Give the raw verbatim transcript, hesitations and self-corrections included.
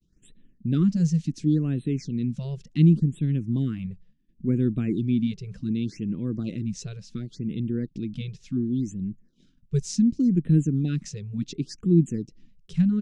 not as if its realization involved any concern of mine, whether by immediate inclination or by any satisfaction indirectly gained through reason, but simply because a maxim which excludes it cannot